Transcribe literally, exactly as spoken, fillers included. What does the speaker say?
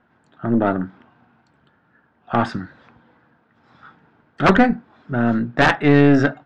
on the bottom. Awesome. Okay, um, that is